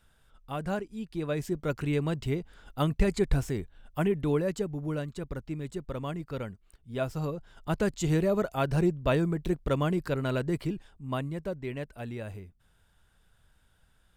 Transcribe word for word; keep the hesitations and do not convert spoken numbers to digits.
आधार e KYC प्रक्रियेमध्ये अंगठ्याचे ठसे आणि डोळ्याच्या बुबुळांच्या प्रतिमेचे प्रमाणीकरण यासह आता चेहऱ्यावर आधारित बायोमेट्रिक प्रमाणीकरणाला देखील मान्यता देण्यात आली आहे.